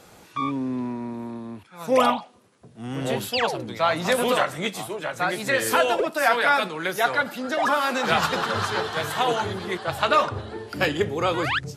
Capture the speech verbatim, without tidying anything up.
음... 수호형? 음. 수호가 삼 등이야. 자, 이제부터. 수호 잘생겼지, 수호 잘생겼지. 자, 이제 사 등부터 약간, 약간 놀랬어. 약간 빈정상하는. 야, 사오, 이게 사 등. 야, 이게 뭐라고.